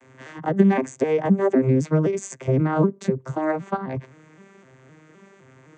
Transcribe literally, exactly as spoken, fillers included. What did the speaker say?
Uh, the next day, another news release came out to clarify